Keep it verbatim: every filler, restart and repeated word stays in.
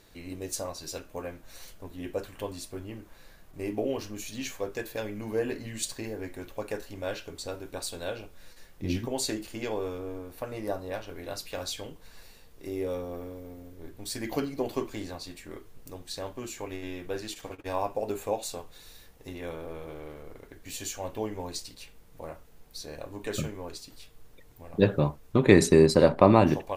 il est médecin, c'est ça le problème. Donc il n'est pas tout le temps disponible. Mais bon, je me suis dit, je pourrais peut-être faire une nouvelle illustrée avec trois quatre images comme ça de personnages. Et mmh. j'ai commencé à écrire euh, fin de l'année dernière, j'avais l'inspiration. Et euh, donc c'est des chroniques d'entreprise, hein, si tu veux. Donc c'est un peu sur les, basé sur les rapports de force. Et, euh, et puis c'est sur un ton humoristique. Voilà, c'est à vocation humoristique. Voilà. D'accord. Ok, c'est, ça a l'air pas mal.